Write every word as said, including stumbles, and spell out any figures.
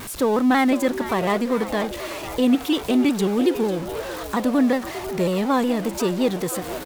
Store മാനേജർക്ക് പരാതി കൊടുത്താൽ എനിക്ക് എൻ്റെ ജോലി പോവും. അതുകൊണ്ട് ദയവായി അത് ചെയ്യരുത് സർ.